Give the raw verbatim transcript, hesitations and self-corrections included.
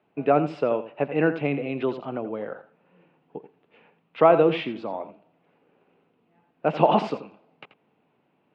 done so, have entertained angels unaware. Try those shoes on. That's awesome.